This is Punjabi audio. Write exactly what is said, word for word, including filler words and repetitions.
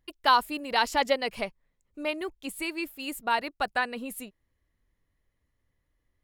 ਇਹ ਕਾਫ਼ੀ ਨਿਰਾਸ਼ਾਜਨਕ ਹੈ। ਮੈਨੂੰ ਕਿਸੇ ਵੀ ਫੀਸ ਬਾਰੇ ਪਤਾ ਨਹੀਂ ਸੀ।